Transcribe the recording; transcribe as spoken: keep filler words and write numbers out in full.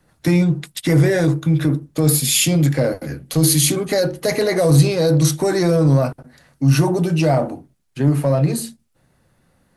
Tem, quer ver o que eu tô assistindo, cara? Tô assistindo que é, até que é legalzinho, é dos coreanos lá. O Jogo do Diabo. Já ouviu falar nisso?